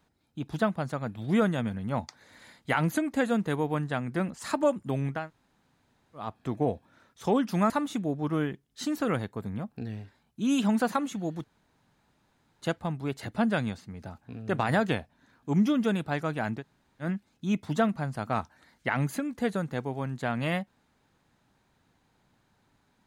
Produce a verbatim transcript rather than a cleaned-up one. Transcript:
이 부장판사가 누구였냐면요. 양승태 전 대법원장 등 사법농단 앞두고 서울중앙 삼십오 부를 신설을 했거든요. 네. 이 형사 삼십오 부 재판부의 재판장이었습니다. 음. 근데 만약에 음주운전이 발각이 안 되면 이 부장판사가 양승태 전 대법원장의